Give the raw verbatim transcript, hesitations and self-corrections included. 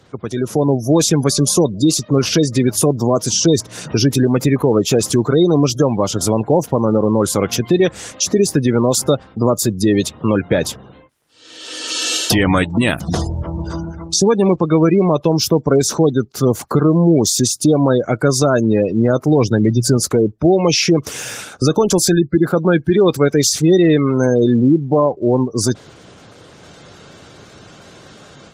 По телефону восемь восемьсот десять ноль шесть девятьсот двадцать шесть. Жители материковой части Украины, мы ждем ваших звонков по номеру ноль сорок четыре четыреста девяносто двадцать девять ноль пять. Тема дня. Сегодня мы поговорим о том, что происходит в Крыму с системой оказания неотложной медицинской помощи. Закончился ли переходной период в этой сфере, либо он затянулся?